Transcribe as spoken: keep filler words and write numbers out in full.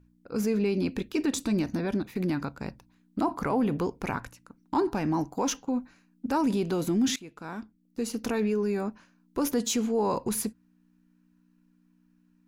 в заявлении и прикидывает, что нет, наверное, фигня какая-то. Но Кроули был практиком. Он поймал кошку, дал ей дозу мышьяка, то есть отравил ее, после чего усыпил